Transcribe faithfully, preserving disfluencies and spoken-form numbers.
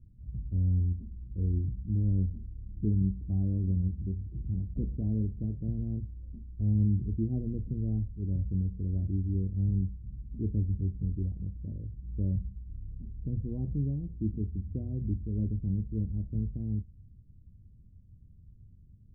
and a more thin spiral than it just kind of thick guy that it's got going on. And if you have a mixing glass, it also makes it a lot easier, and your presentation will be that much better. So, thanks for watching, guys. Be sure to subscribe. Be sure to like us on Instagram at Ten Clowns.